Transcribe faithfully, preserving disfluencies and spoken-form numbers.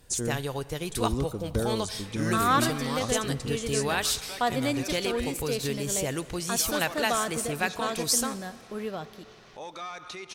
extérieur au territoire pour comprendre le fonctionnement interne de T O H. Mme Kelly propose de laisser à l'opposition la place laissée vacante au sein.